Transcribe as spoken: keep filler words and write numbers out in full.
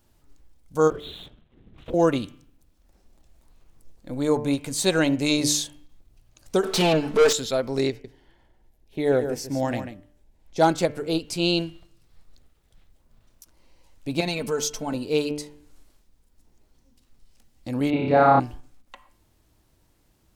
verse forty. And we will be considering these thirteen verses, I believe, here this morning. John chapter eighteen, beginning at verse twenty-eight, and reading down